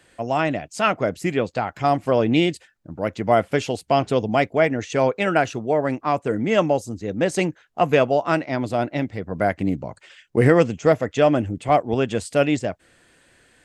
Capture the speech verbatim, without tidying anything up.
a line at sonic web c deals dot com for all your needs. And brought to you by official sponsor of the Mike Wagner Show, international war ring author Mia Molson's The Missing, available on Amazon and paperback and ebook. We're here with a terrific gentleman who taught religious studies at